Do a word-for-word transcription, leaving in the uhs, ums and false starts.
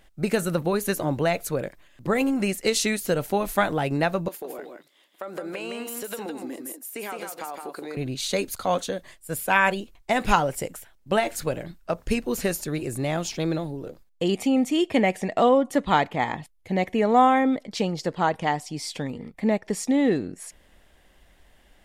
because of the voices on Black Twitter, bringing these issues to the forefront like never before. From the memes to the movements, see how this powerful community shapes culture, society, and politics. Black Twitter, A People's History, is now streaming on Hulu. A T and T connects an ode to podcasts. Connect the alarm, change the podcast you stream. Connect the snooze.